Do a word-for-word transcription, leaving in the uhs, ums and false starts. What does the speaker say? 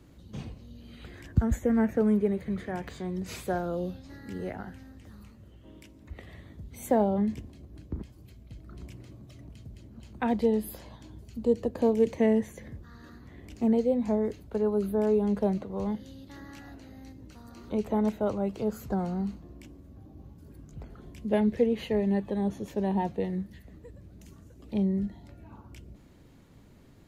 I'm still not feeling any contractions, so yeah. So I just did the COVID test and it didn't hurt, but it was very uncomfortable. It kind of felt like it stung, but I'm pretty sure nothing else is gonna happen in